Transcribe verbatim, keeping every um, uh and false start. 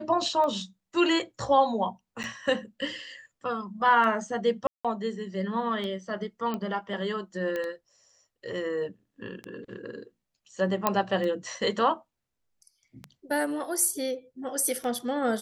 réponse change tous les trois mois. Enfin, bah, ça dépend des événements et ça dépend de la période. euh, euh, euh, ça dépend de la période. Et toi? Bah moi aussi, moi aussi franchement, euh,